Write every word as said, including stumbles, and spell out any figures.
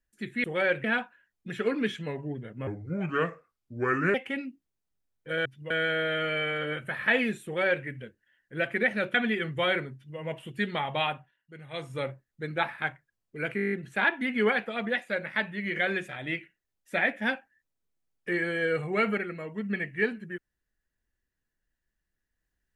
في صغير فيها، مش هقول مش موجوده موجوده ولكن في حيز صغير جدا. لكن احنا فاميلي انفايرمنت مبسوطين مع بعض، بنهزر بنضحك. ولكن ساعات بيجي وقت اه بيحصل ان حد يجي يغلس عليك، ساعتها هوافر اللي موجود من الجلد